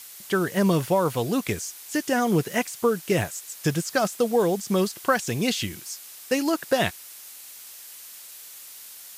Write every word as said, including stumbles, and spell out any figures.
Doctor Emma Varvaloucas sit down with expert guests to discuss the world's most pressing issues. They look back